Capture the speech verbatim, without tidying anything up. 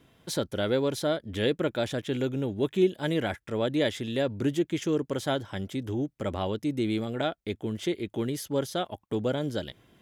सतराव्या वर्सा जयप्रकाशाचें लग्न वकील आनी राष्ट्रवादी आशिल्ल्या बृज किशोर प्रसाद हांची धूव प्रभावती देवीवांगडा एकुणशे एकोणीस वर्सा ऑक्टोबरांत जालें.